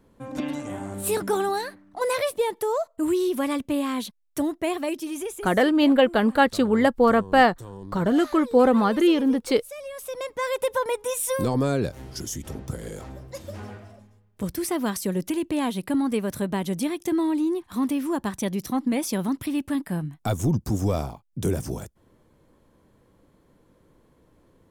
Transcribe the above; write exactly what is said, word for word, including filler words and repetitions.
C'est encore loin? On arrive bientôt? Oui, voilà le péage. Ton père va utiliser ses... கடல் மீன்கள் கண்காட்சி உள்ள போறப்ப கடலுக்குள் போற மாதிரி இருந்துச்சு. On s'est même pas arrêté pour mettre des sous. Normal, je suis ton père. Pour tout savoir sur le télépéage et commander votre badge directement en ligne, rendez-vous à partir du trente mai sur vente privée point com. À vous le pouvoir de la voix.